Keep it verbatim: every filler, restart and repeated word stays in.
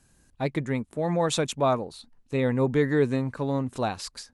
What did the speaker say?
I could drink four more such bottles. They are no bigger than cologne flasks.